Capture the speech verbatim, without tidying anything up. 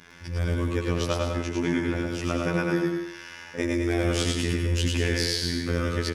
Δεν έχω και το στάδιο που δίνει τους λατέρατε, ενημέρωση και μουσικές υπέροχες.